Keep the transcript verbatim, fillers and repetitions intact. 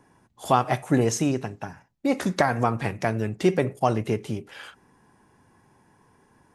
ความ accuracy ต่างๆนี่คือการวางแผนการเงินที่เป็น qualitative